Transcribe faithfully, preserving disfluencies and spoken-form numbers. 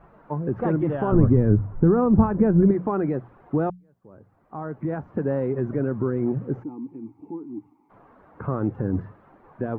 Oh, it's going to be fun again. The Relevant Podcast is going to be fun again. Well, guess what? Our guest today is going to bring some important content that